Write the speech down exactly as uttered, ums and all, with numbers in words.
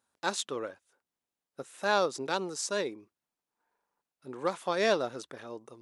Astoreth, a thousand and the same, and Raphaella has beheld them.